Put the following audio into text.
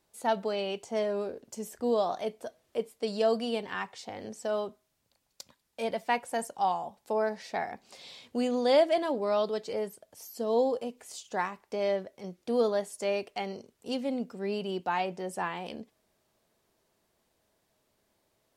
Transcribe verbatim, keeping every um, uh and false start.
subway to to school. It's it's the yogi in action. So it affects us all, for sure. We live in a world which is so extractive and dualistic and even greedy by design.